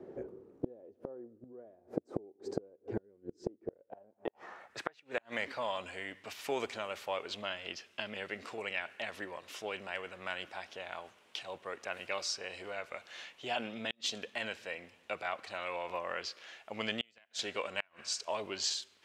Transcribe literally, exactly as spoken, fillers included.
Yeah, it's very rare for talks to carry on in secret. Um, Especially with Amir Khan, who before the Canelo fight was made, Amir had been calling out everyone, Floyd Mayweather, Manny Pacquiao, Kell Brook, Danny Garcia, whoever. He hadn't mentioned anything about Canelo Alvarez. And when the news actually got announced, I was